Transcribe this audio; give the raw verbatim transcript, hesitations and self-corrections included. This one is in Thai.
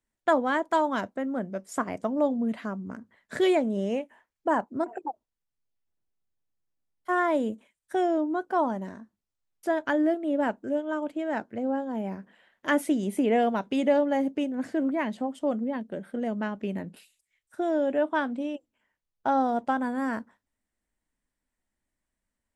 แต่ว่าตองอะเป็นเหมือนแบบสายต้องลงมือทำอะคืออย่างนี้แบบเมื่อก่อน ใช่คือเมื่อก่อนอะเจออันเรื่องนี้แบบเรื่องเล่าที่แบบเรียกว่าไงอะอ่ะสีสีเดิมอะปีเดิมเลยปีนั้นคือทุกอย่างโชคโชนทุกอย่างเกิดขึ้นเร็วมากปีนั้นคือด้วยความที่เออตอนนั้นอะ